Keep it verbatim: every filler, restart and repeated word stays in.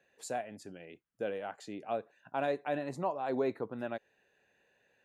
upsetting to me that it actually, I, and I, and it's not that I wake up and then I